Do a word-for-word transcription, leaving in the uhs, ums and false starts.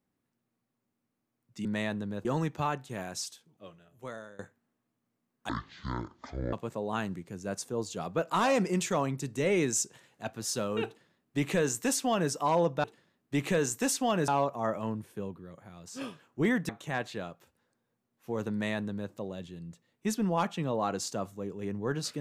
The Man, the Myth, the only podcast oh, no. where I can't come up with a line because that's Phil's job. But I am introing today's episode because this one is all about because this one is about our own Phil Grotehouse. We're to catch up for the man, the myth, the legend. He's been watching a lot of stuff lately, and we're just gonna